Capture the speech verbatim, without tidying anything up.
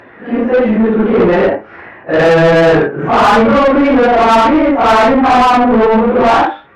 Kimse şimdi Türkiye'de e, sahibi olduğu ve sahibi, sahibin tamamı doğruluğu var.